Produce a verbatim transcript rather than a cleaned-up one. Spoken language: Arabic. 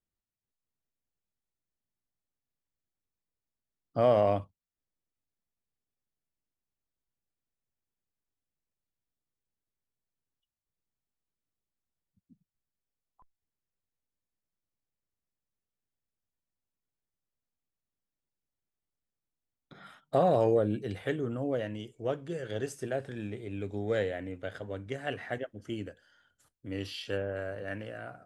اه اه. اه هو ال- الحلو ان هو يعني وجه غريزة القتل اللي اللي جواه، يعني بخ- بوجهها لحاجة مفيدة. مش آه، يعني